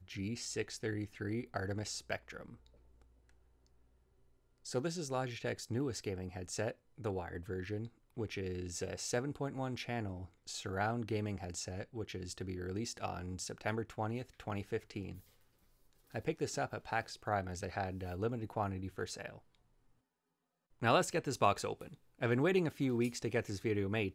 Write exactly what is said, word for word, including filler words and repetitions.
G six thirty-three Artemis Spectrum. So this is Logitech's newest gaming headset, the wired version, which is a seven point one channel surround gaming headset, which is to be released on September twentieth, twenty fifteen. I picked this up at PAX Prime as they had a limited quantity for sale. Now let's get this box open. I've been waiting a few weeks to get this video made